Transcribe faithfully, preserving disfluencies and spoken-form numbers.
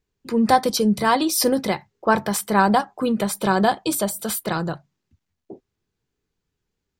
Le puntate centrali sono tre: Quarta Strada, Quinta Strada e Sesta Strada.